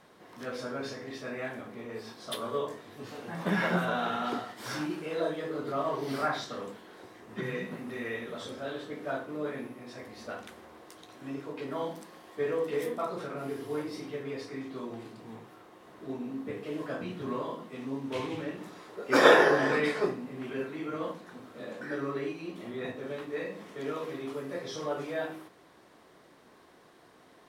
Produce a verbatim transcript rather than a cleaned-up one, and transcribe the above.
del saber-se cristiano, que es Salvador, uh, si él había encontrado algún rastro de, de la Sociedad del Espectáculo en, en Sacristán. Me dijo que no, pero que Paco Fernández Buey sí que había escrito un, un pequeño capítulo en un volumen que yo encontré en, en mi libro. Eh, me lo leí, evidentemente, pero me di cuenta que solo había